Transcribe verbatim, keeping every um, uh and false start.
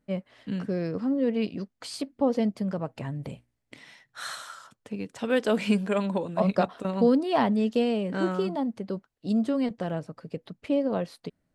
음. 그 확률이 육십 퍼센트인가 밖에 안 돼. 하, 되게 차별적인 그런 거 어, 오네, 그러니까 이것도. 본의 아니게 어, 흑인한테도 인종에 따라서 그게 또 피해가 갈 수도